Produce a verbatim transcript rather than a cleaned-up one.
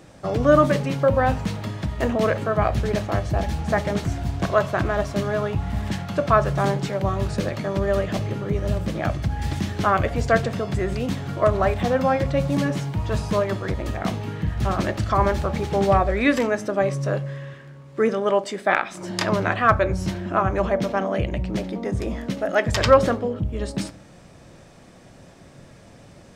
A little bit deeper breath and hold it for about three to five sec seconds. That lets that medicine really deposit down into your lungs so that it can really help you breathe and open you up. Um, if you start to feel dizzy or lightheaded while you're taking this, just slow your breathing down. Um, it's common for people while they're using this device to breathe a little too fast, and when that happens, um, you'll hyperventilate and it can make you dizzy. But like I said, real simple, you just